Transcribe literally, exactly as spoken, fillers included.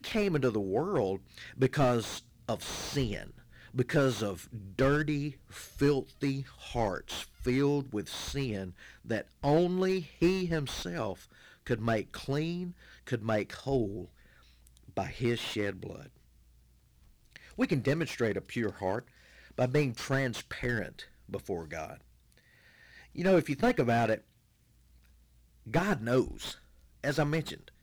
came into the world because of sin, because of dirty, filthy hearts filled with sin that only he himself could make clean, could make whole by his shed blood. We can demonstrate a pure heart by being transparent before God. You know, if you think about it, God knows. As I mentioned,